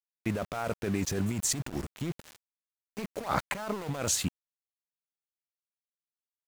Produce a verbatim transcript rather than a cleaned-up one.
da parte dei servizi turchi, e qua Carlo Marsini